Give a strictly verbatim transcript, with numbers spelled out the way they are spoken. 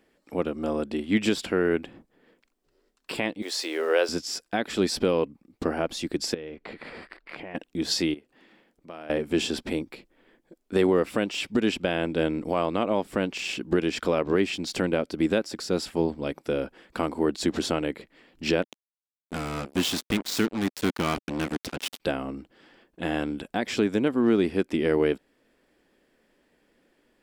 What a melody. You just heard Can't You See, or as it's actually spelled, perhaps you could say Can't You See, by Vicious Pink. They were a French-British band, and while not all French-British collaborations turned out to be that successful, like the Concorde Supersonic Jet, uh, Vicious Pink certainly took off and never touched down. And actually, they never really hit the airwave.